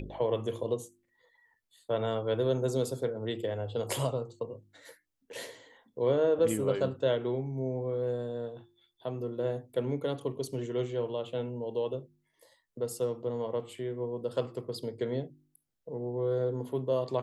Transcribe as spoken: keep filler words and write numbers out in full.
الحوارات دي خالص. فأنا غالبا لازم أسافر أمريكا يعني عشان أطلع رائد فضاء. وبس ايوه ايوه. دخلت علوم والحمد لله. كان ممكن أدخل قسم الجيولوجيا والله عشان الموضوع ده، بس ربنا ما قربش ودخلت قسم الكيمياء، والمفروض بقى أطلع